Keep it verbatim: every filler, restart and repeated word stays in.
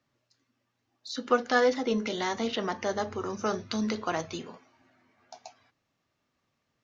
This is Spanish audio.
Su portada es adintelada y rematada por un frontón decorativo.